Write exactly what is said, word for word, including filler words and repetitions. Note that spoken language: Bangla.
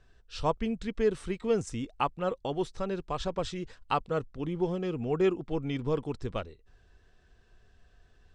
শপিং ট্রিপের ফ্রিকোয়েন্সি আপনার অবস্থানের পাশাপাশি আপনার পরিবহনের মোডের উপর নির্ভর করতে পারে।